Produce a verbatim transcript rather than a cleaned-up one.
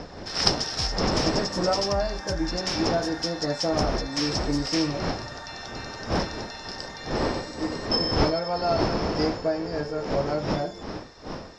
इधर खुला हुआ है, इसका डिटेल दिखा देते हैं कैसा ये फिनिशिंग है। कलर वाला देख पाएंगे, ऐसा कलर है।